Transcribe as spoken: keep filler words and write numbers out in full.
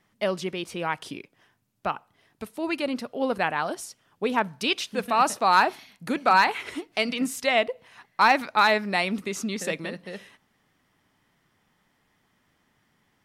L G B T I Q. But before we get into all of that, Alice, we have ditched the Fast Five. Goodbye. And instead, I've I've named this new segment